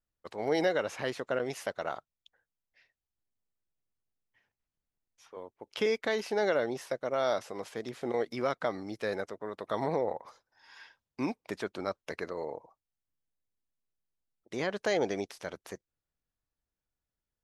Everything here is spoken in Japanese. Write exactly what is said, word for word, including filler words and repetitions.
と思いながら最初から見てたから、そう、こう警戒しながら見てたから、そのセリフの違和感みたいなところとかも、んってちょっとなったけど、リアルタイムで見てたら絶